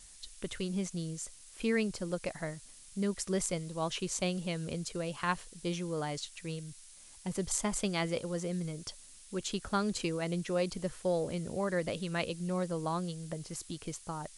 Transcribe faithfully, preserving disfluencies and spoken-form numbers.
between his knees, fearing to look at her. Noakes listened while she sang him into a half-visualized dream, as obsessing as it was imminent, which he clung to and enjoyed to the full in order that he might ignore the longing than to speak his thought.